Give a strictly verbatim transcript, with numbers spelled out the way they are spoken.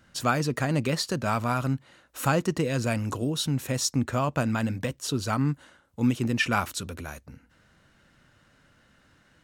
keine Gäste da waren, faltete er seinen großen, festen Körper in meinem Bett zusammen, um mich in den Schlaf zu begleiten.